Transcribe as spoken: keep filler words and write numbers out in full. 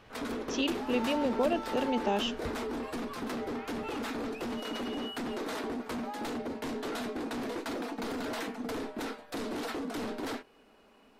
Тиль, любимый город, Эрмитаж.